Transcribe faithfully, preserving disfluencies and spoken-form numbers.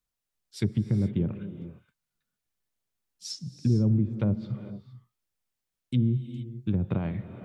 Se fija en la tierra, le da un vistazo y le atrae.